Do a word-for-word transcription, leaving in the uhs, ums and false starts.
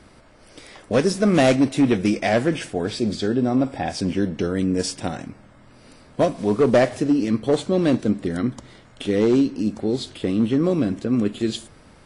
What is the magnitude of the average force exerted on the passenger during this time? Well, we'll go back to the impulse momentum theorem. J equals change in momentum, which is